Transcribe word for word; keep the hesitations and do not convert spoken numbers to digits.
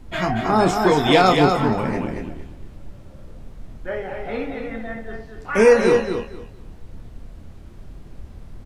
Jamás fue odiado como él. Ellos